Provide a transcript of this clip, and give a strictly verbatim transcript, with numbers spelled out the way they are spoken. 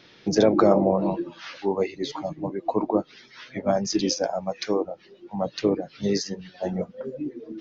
uburenganzira bwa muntu bwubahirizwa mu bikorwa bibanziriza amatora, mu matora nyirizina na nyuma